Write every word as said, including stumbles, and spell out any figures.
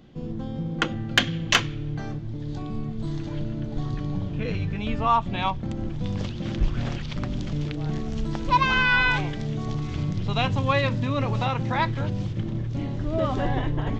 Okay, you can ease off now. Ta-da! So that's a way of doing it without a tractor. Cool.